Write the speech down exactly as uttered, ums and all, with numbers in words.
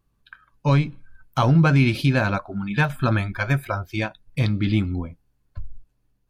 Hoy aún va dirigida a la comunidad flamenca de Francia en bilingüe.